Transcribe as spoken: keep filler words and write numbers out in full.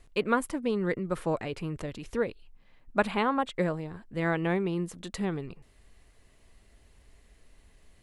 It must have been written before eighteen thirty-three, but how much earlier there are no means of determining.